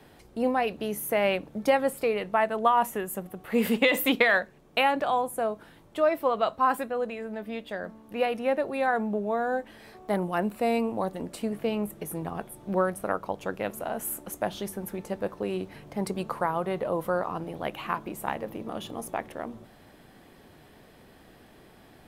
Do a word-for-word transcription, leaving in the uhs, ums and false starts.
You might be, say, devastated by the losses of the previous year, and also joyful about possibilities in the future. The idea that we are more than one thing, more than two things, is not words that our culture gives us, especially since we typically tend to be crowded over on the like happy side of the emotional spectrum.